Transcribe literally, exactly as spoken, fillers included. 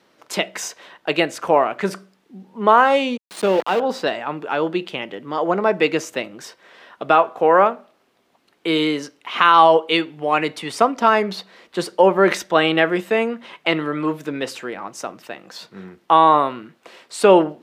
ticks against Korra. Because my... So, I will say, I'm, I will be candid. My, one of my biggest things about Korra is how it wanted to sometimes just over-explain everything and remove the mystery on some things. Mm. Um, so,